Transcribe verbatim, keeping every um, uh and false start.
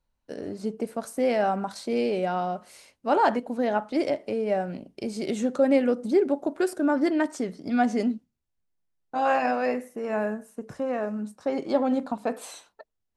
Heu, j'étais forcée à marcher et à voilà, à découvrir à pied et hem et j'ai je connais l'autre ville beaucoup plus que ma ville native, imagine. Ouais, ouais, c'est, heu, c'est très, hem, c'est très ironique en fait.